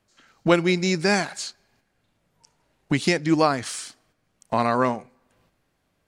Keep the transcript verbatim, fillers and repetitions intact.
when we need that. We can't do life on our own.